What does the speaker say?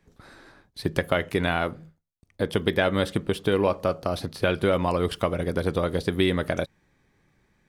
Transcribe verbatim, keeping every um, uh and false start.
sitten kaikki nämä, että sun pitää myöskin pystyä luottaa taas, että siellä työmaalla on yksi kaveri, ketä se oikeasti viime kädessä